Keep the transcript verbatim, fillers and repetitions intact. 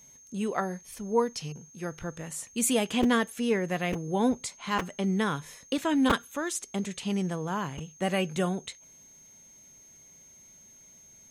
You are thwarting your purpose. You see, I cannot fear that I won't have enough if I'm not first entertaining the lie that I don't